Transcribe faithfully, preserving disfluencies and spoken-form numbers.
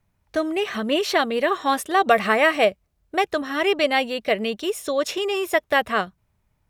तुमने हमेशा मेरा हौसला बढ़ाया है, मैं तुम्हारे बिना ये करने की सोच ही नहीं सकता था।